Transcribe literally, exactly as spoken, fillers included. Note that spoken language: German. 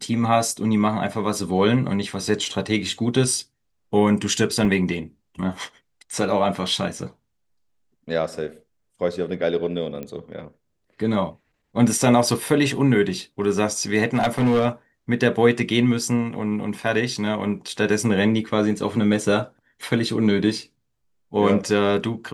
Team hast und die machen einfach, was sie wollen und nicht, was jetzt strategisch gut ist und du stirbst dann wegen denen. Ne? Ist halt auch einfach scheiße. Ja, safe. Freust dich auf eine geile Runde und dann so, ja. Genau. Und ist dann auch so völlig unnötig, wo du sagst, wir hätten einfach nur mit der Beute gehen müssen und, und fertig, ne? Und stattdessen rennen die quasi ins offene Messer. Völlig unnötig. Und Ja. äh, du